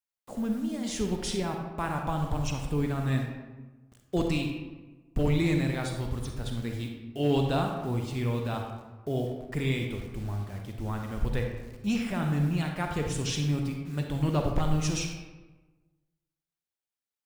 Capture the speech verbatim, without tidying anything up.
έχουμε μία αισιοδοξία παραπάνω πάνω σε αυτό. Ήταν ότι πολύ ενεργά σε αυτό το project θα συμμετέχει ο Όντα, ο Eiichiro Oda, ο creator του manga και του anime. Οπότε είχαμε μία κάποια εμπιστοσύνη ότι με τον Όντα από πάνω ίσως